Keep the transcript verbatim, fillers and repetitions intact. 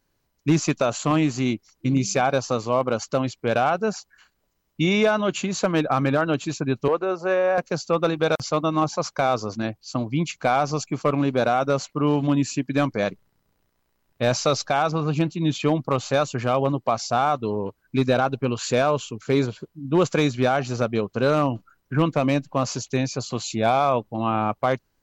licitações e iniciar essas obras tão esperadas. E a notícia, a melhor notícia de todas é a questão da liberação das nossas casas, né? São vinte casas que foram liberadas para o município de Ampere. Essas casas a gente iniciou um processo já o ano passado, liderado pelo Celso, fez duas, três viagens a Beltrão, juntamente com a assistência social, com a parte